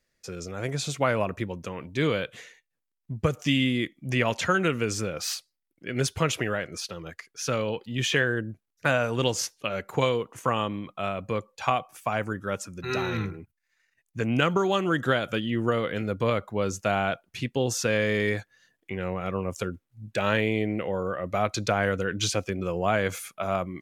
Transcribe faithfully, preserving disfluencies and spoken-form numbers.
And I think this is why a lot of people don't do it. But the the alternative is this, and this punched me right in the stomach. So you shared a little uh, quote from a book, Top Five Regrets of the mm. Dying. The number one regret that you wrote in the book was that people say, you know, I don't know if they're dying or about to die or they're just at the end of their life. Um,